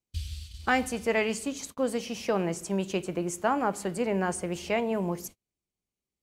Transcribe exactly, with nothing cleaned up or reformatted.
Антитеррористическую защищенность мечети Дагестана обсудили на совещании у муфти.